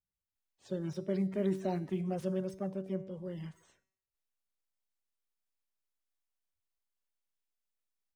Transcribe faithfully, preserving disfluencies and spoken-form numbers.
Suena súper interesante y más o menos cuánto tiempo juegas.